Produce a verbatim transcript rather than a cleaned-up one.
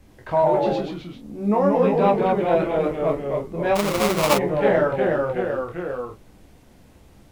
college, which is normally done between the male and the female care.